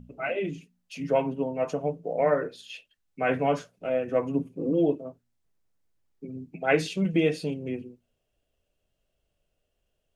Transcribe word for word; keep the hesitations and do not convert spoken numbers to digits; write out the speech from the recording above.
mais jogos do Nottingham Forest, mais nós, é, jogos do Fulham, mais time B assim mesmo.